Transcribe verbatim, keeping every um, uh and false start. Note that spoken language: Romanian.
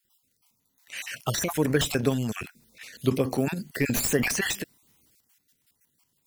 Așa vorbește Domnul, după cum, când se găsește